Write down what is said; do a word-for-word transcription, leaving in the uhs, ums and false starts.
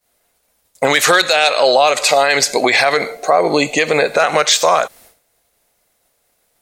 And we've heard that a lot of times, but we haven't probably given it that much thought.